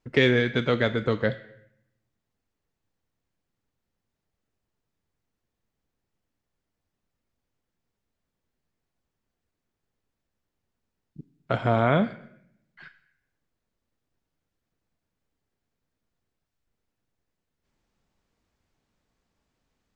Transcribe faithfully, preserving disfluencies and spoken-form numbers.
Que te toca, te toca. Ajá.